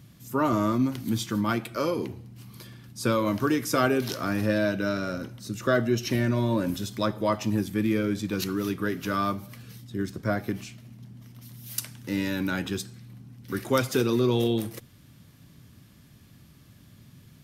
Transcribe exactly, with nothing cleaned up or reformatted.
from Mister Mike O. So I'm pretty excited. I had uh, subscribed to his channel and just like watching his videos. He does a really great job. So here's the package. And I just requested a little